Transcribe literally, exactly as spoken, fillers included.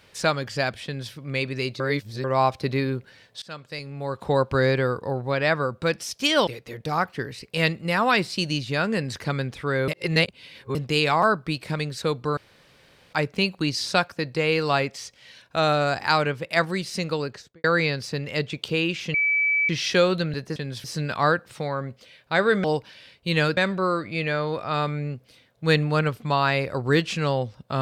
Some exceptions, maybe they drift off to do something more corporate or, or whatever, but still they're, they're doctors. And now I see these youngins coming through and they, they are becoming so burnt. I think we suck the daylights uh, out of every single experience and education to show them that this is an art form. I remember, you know, remember, you know, um, when one of my original um,